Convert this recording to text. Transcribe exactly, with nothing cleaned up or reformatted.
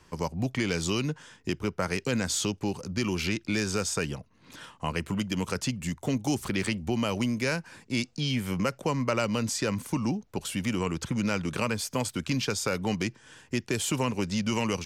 avoir bouclé la zone et préparé un assaut pour déloger les assaillants. En République démocratique du Congo, Frédéric Boma-Winga et Yves Makwambala Mansiam Foulou, poursuivis devant le tribunal de grande instance de Kinshasa à Gombe, étaient ce vendredi devant leur